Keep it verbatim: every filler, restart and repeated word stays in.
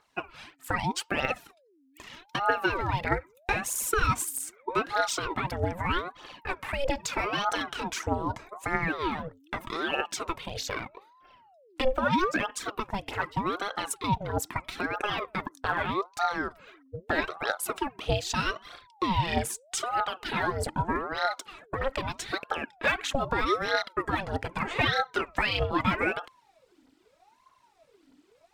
for each breath. And the ventilator assists the patient by delivering a predetermined and controlled volume of air to the patient. And volumes are typically calculated as atmospheres per kilogram of ideal body weight. So if your patient is two hundred pounds overweight, we're not going to take their actual body weight, we're going to look at their height, their frame, whatever,